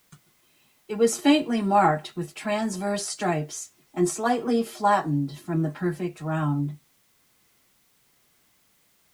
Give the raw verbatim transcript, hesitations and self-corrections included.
It was faintly marked with transverse stripes and slightly flattened from the perfect round.